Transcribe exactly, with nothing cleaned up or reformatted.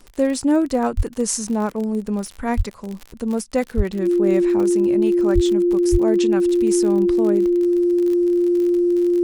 There is no doubt that this is not only the most practical, but the most decorative way of housing any collection of books large enough to be so employed.